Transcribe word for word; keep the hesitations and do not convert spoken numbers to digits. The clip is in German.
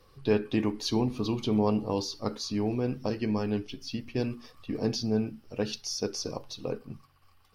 Der Deduktion versuchte man aus Axiomen, allgemeinen Prinzipien, die einzelnen Rechtssätze abzuleiten.